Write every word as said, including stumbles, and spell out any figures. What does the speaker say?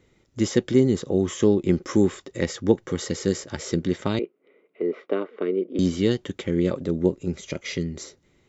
discipline is also improved as work processes are simplified and staff find it easier to carry out the work instructions